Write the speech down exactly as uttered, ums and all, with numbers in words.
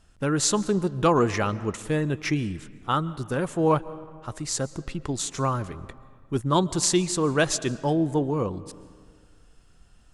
There is something that Dorigen would fain achieve, and therefore hath he set the people striving, with none to cease or rest in all the world.